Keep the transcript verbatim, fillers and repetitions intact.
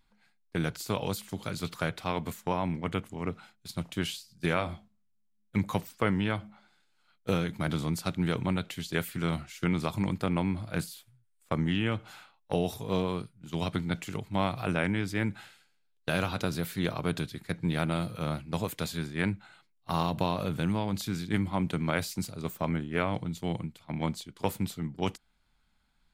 der letzte Ausflug, also drei Tage bevor er ermordet wurde, ist natürlich sehr im Kopf bei mir. Äh, ich meine, sonst hatten wir immer natürlich sehr viele schöne Sachen unternommen als Familie. Auch äh, so habe ich natürlich auch mal alleine gesehen. Leider hat er sehr viel gearbeitet. Ich hätte ihn gerne äh, noch öfters gesehen. Aber äh, wenn wir uns gesehen haben, dann meistens also familiär und so und haben wir uns getroffen zum Boot.